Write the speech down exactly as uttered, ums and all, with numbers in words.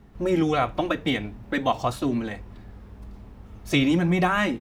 ไม่รู้ล่ะต้องไปเปลี่ยนไปบอกคอสตูมมาเลยสีนี้มันไม่ได้